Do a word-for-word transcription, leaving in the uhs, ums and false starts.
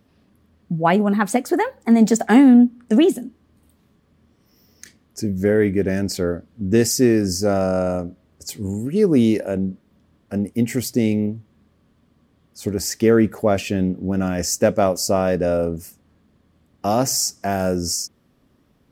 why you want to have sex with them, and then just own the reason. It's a very good answer. This is, uh, it's really an, an interesting, sort of scary question when I step outside of us as